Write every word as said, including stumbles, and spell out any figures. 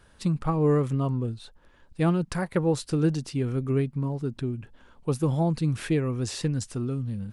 power of numbers, the unattackable stolidity of a great multitude, was the haunting fear of a sinister loneliness.